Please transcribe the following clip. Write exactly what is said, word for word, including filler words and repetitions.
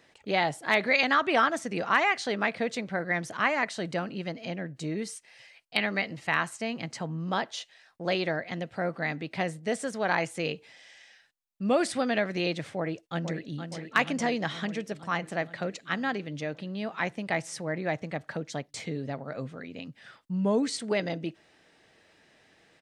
Yes, I agree. And I'll be honest with you. I actually, my coaching programs, I actually don't even introduce intermittent fasting until much later in the program, because this is what I see. Most women over the age of forty undereat. Under, I can tell you the hundreds of clients that I've coached, I'm not even joking you. I think I swear to you, I think I've coached like two that were overeating. Most women, be-